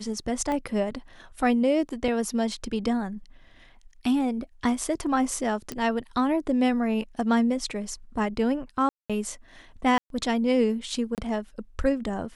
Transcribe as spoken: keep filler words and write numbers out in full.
as best I could, for I knew that there was much to be done. And I said to myself that I would honor the memory of my mistress by doing always that which I knew she would have approved of.